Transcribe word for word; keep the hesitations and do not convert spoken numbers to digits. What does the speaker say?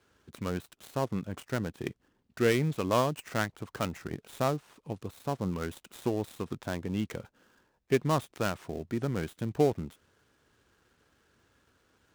its most southern extremity, drains a large tract of country south of the southernmost source of the Tanganyika. It must therefore be the most important.